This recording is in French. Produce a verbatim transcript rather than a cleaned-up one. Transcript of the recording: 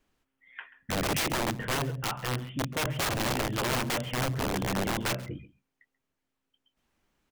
Le duché Louis treize a ainsi confirmé les orientations que nous avions tracées.